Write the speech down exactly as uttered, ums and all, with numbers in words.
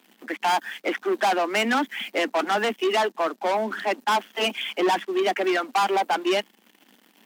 que está escrutado menos, eh, por no decir Alcorcón, Getafe, en la subida que ha habido en Parla también.